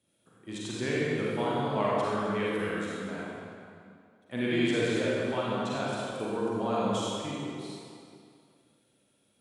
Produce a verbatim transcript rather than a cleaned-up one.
Is today the final arbiter in the affairs of men? And it is as yet the final test of the worthwhileness of peoples.